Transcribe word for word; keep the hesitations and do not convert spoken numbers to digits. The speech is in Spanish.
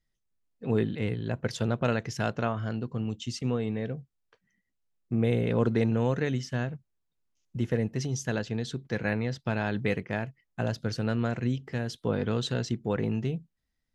o el- el- la persona para la que estaba trabajando con muchísimo dinero me ordenó realizar diferentes instalaciones subterráneas para albergar a las personas más ricas, poderosas y por ende